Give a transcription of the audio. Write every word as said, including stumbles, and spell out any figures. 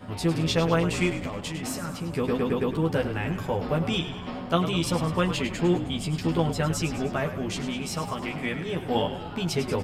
旧金山湾区导致夏天游游游多的南口关闭，当地消防官指出，已经出动将近五百五十名消防人员灭火，并且有